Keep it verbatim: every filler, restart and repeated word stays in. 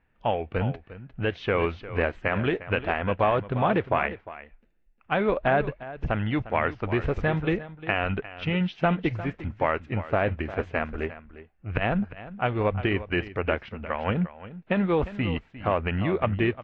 opened that shows the assembly that I am about to modify. I will add some new parts to this assembly and change some existing parts inside this assembly. Then I will update this production drawing and we'll see how the new update